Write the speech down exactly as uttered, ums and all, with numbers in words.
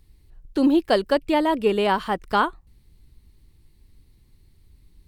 तुम्ही कलकत्त्याला गेले आहात का?